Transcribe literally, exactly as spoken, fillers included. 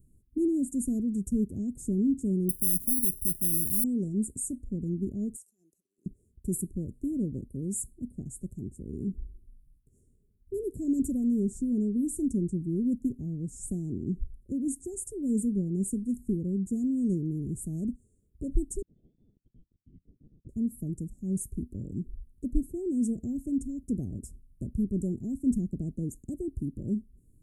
Mooney has decided to take action, joining forces with Performing Ireland's Supporting the Arts campaign to support theatre workers across the country. Mooney commented on the issue in a recent interview with the Irish Sun. It was just to raise awareness of the theatre generally, Mooney said, but particularly in front of house people. The performers are often talked about, but people don't often talk about those other people